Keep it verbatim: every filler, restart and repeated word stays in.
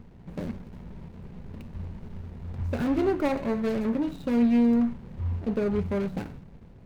Okay. So I'm going to go over and I'm going to show you Adobe Photoshop.